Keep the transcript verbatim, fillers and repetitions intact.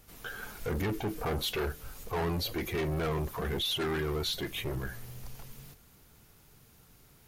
A gifted punster, Owens became known for his surrealistic humor.